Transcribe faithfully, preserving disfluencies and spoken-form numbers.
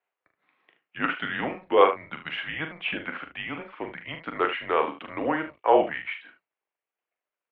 Justerjûn waarden de beswieren tsjin de ferdieling fan de ynternasjonale toernooien ôfwiisd.